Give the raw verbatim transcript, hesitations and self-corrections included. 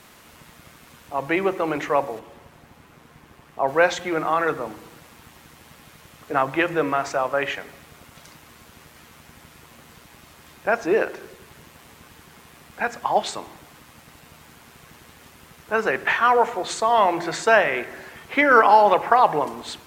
I'll be with them in trouble. I'll rescue and honor them. And I'll give them my salvation. That's it. That's awesome. That is a powerful psalm to say, here are all the problems,